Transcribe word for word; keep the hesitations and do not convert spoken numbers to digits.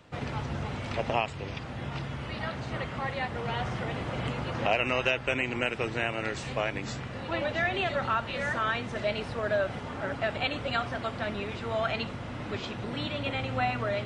at the hospital. So you don't see a cardiac arrest or anything? I don't know that pending the medical examiner's findings. Were there any other obvious signs of any sort of, or of anything else that looked unusual? Any, was she bleeding in any way? Were any